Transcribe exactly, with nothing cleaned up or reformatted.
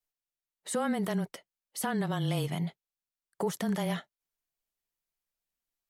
Suomentanut Sanna van Leeuwen. Kustantaja